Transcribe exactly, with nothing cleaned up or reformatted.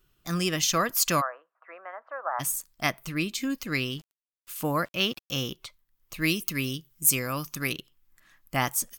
and leave a short story, three minutes or less, at three two three, four eight eight, three three zero three. That's